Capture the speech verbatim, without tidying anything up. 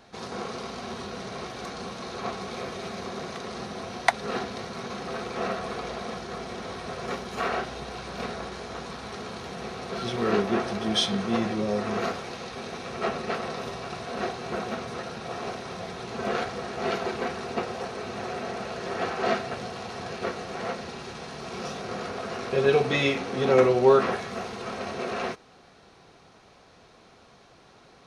This is where we get to do some bead welding. And it'll be, you know, it'll work